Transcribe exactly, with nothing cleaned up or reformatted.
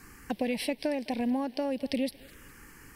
Por efecto del terremoto y posteriores